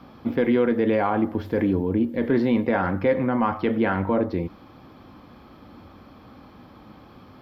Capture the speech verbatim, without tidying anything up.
inferiore delle ali posteriori è presente anche una macchia bianco-argentea.